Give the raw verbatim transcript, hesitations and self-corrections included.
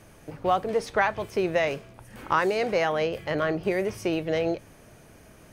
Welcome to Scrapple T V. I'm Ann Bailey, and I'm here this evening